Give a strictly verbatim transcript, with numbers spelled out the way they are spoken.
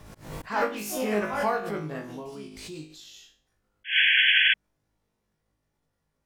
How do we stand apart from them when we teach?